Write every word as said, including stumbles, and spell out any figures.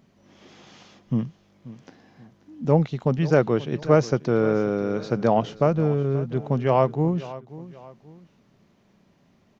Hmm. Donc, ils conduisent à gauche. Et toi, ça te, ça te dérange pas de, de conduire à gauche?